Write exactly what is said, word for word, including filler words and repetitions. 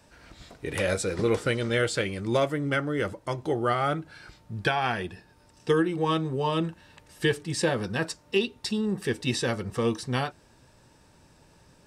It has a little thing in there saying, in loving memory of Uncle Ron, died thirty-one one fifty-seven. That's eighteen fifty-seven, folks, not